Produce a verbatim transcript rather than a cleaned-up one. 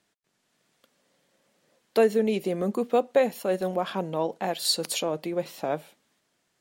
Doeddwn i ddim yn gwybod beth oedd yn wahanol ers y tro diwethaf.